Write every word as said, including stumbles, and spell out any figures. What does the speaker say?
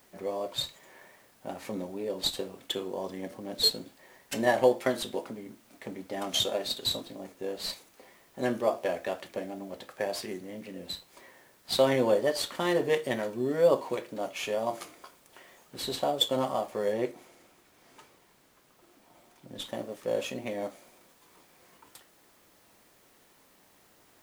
hydraulics uh, from the wheels to, to all the implements, and, and that whole principle can be, can be downsized to something like this, and then brought back up depending on what the capacity of the engine is. So anyway, that's kind of it in a real quick nutshell. This is how it's going to operate in this kind of a fashion here.